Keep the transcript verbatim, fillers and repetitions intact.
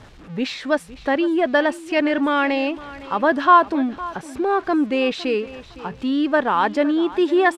विश्वस्तरीयदलस्य निर्माणे अवधातुम् अस्माकं देशे अतीव राजनीतिः अस्ति।